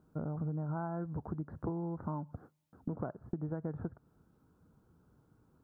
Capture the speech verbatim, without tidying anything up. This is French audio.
euh, en général, beaucoup d'expos. Enfin, donc ouais, c'est déjà quelque chose